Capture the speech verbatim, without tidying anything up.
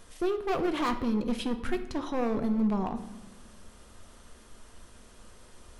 Think what would happen if you pricked a hole in the ball.